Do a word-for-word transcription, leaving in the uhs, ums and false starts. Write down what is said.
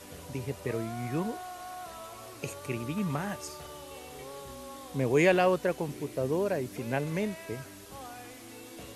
Dije, pero yo escribí más. Me voy a la otra computadora y finalmente